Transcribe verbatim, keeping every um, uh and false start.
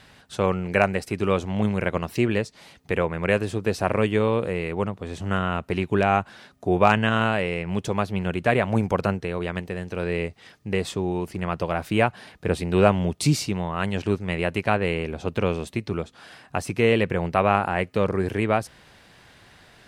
son grandes títulos muy muy reconocibles, pero Memorias de Subdesarrollo, eh, bueno, pues es una película cubana eh, mucho más minoritaria, muy importante obviamente dentro de, de su cinematografía, pero sin duda muchísimo a años luz mediática de los otros dos títulos. Así que le preguntaba a Héctor Ruiz Rivas